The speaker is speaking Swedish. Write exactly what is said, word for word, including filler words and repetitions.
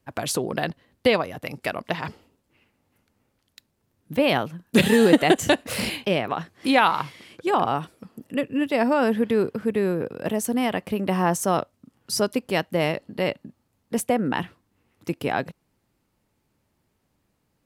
personen. Det är vad jag tänker om det här. Väl rutet, Eva. Ja. Ja, nu, nu när jag hör hur du, hur du resonerar kring det här så, så tycker jag att det, det, det stämmer, tycker jag.